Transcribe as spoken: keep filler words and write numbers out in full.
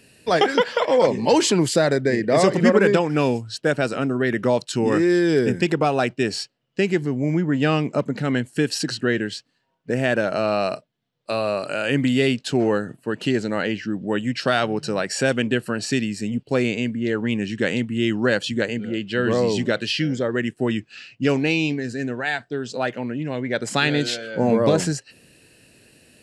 Like, oh, emotional Saturday, dog. And so for you people that I mean? don't know, Steph has an underrated golf tour. Yeah. And think about it like this. Think of it when we were young, up and coming fifth, sixth graders, they had a, uh, uh, a N B A tour for kids in our age group where you travel to like seven different cities and you play in N B A arenas. You got N B A refs, you got N B A jerseys, Bro. you got the shoes already for you. Your name is in the rafters, like on the, you know, we got the signage yeah, yeah, yeah, on bro. buses.